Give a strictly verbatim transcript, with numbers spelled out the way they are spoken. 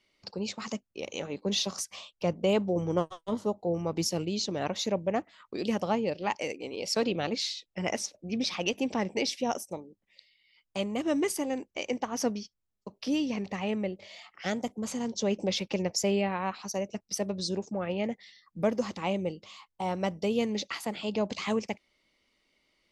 تكونيش واحدة يعني يكون الشخص كذاب ومنافق وما بيصليش وما يعرفش ربنا ويقول لي هتغير. لا يعني سوري معلش انا اسفة، دي مش حاجات ينفع نتناقش فيها اصلا. انما مثلا انت عصبي، اوكي هنتعامل. عندك مثلا شوية مشاكل نفسية حصلت لك بسبب ظروف معينة، برضو هتعامل. آه، ماديا مش احسن حاجة وبتحاول